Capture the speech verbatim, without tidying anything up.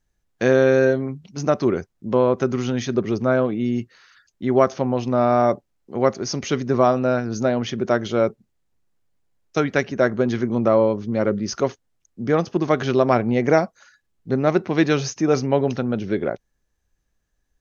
z natury, bo te drużyny się dobrze znają i, i łatwo można, łatwo, są przewidywalne, znają siebie tak, że to i tak i tak będzie wyglądało w miarę blisko. Biorąc pod uwagę, że Lamar nie gra, bym nawet powiedział, że Steelers mogą ten mecz wygrać.